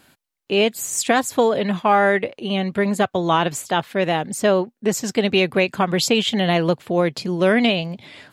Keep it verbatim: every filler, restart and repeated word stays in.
it's stressful and hard and brings up a lot of stuff for them. So this is going to be a great conversation, and I look forward to learning